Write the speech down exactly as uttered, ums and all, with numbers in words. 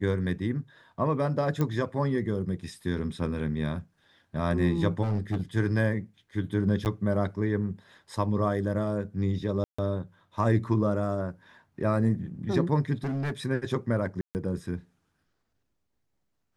görmediğim. Ama ben daha çok Japonya görmek istiyorum sanırım ya. Yani Hmm. Japon kültürüne kültürüne çok meraklıyım. Samuraylara, ninjalara, haikulara. Yani Hı. Japon kültürünün hepsine çok meraklıyım nedense.